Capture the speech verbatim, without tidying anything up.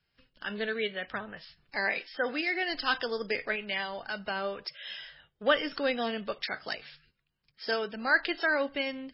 I'm going to read it, I promise. All right, so we are going to talk a little bit right now about what is going on in book truck life. So the markets are open.